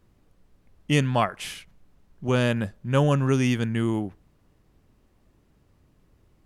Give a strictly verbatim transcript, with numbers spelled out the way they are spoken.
in March when no one really even knew